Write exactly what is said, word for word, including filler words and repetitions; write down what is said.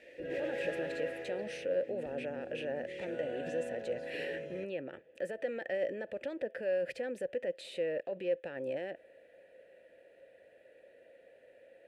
Ponad szesnaście wciąż uważa, że pandemii w zasadzie nie ma. Zatem na początek chciałam zapytać obie panie,